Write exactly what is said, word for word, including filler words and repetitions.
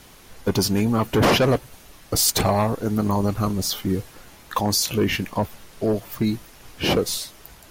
It is named after Cheleb, a star in the northern hemisphere constellation of Ophiuchus.